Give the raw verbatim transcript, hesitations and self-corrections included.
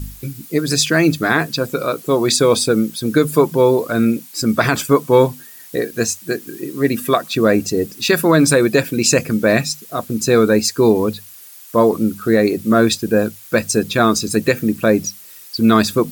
it was a strange match. I, th- I thought we saw some, some good football and some bad football. It, this, it really fluctuated. Sheffield Wednesday were definitely second best up until they scored. Bolton created most of the better chances. They definitely played some nice football.